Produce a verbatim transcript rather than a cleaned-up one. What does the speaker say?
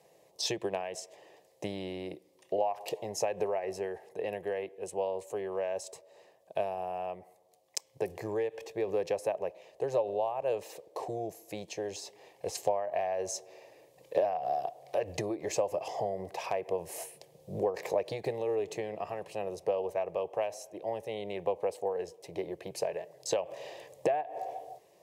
super nice. The lock inside the riser, the integrate as well as for your rest. Um, the grip to be able to adjust that. Like, there's a lot of cool features as far as uh, a do-it-yourself at home type of work. Like, you can literally tune one hundred percent of this bow without a bow press. The only thing you need a bow press for is to get your peep sight in. So that